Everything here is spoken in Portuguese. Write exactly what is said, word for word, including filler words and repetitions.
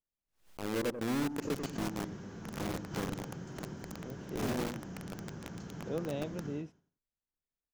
Aí era muito flexível. Ok. Eu lembro disso.